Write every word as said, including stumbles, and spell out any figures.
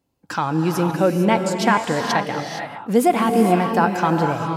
com using code NEXTCHAPTER at checkout. Visit happy lamech dot com today.